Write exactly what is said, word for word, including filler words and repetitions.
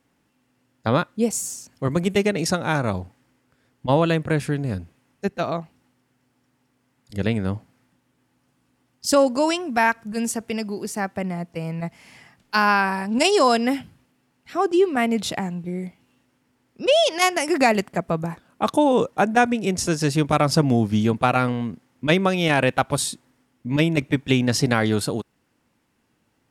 Tama? Yes. Or maghintay ka ng isang araw. Mawala yung pressure na yan. Totoo. Galing, no? So, going back dun sa pinag-uusapan natin, uh, ngayon, how do you manage anger? May na, nagagalit ka pa ba? Ako, ang daming instances yung parang sa movie, yung parang may mangyayari tapos may nagpe-play na scenario sa utak.